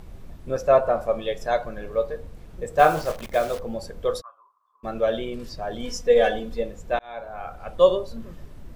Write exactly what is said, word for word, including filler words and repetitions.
no estaba tan familiarizada con el brote. Estábamos aplicando como sector salud, sumando al I M S S, al ISSSTE, al I M S S Bienestar, a, a todos.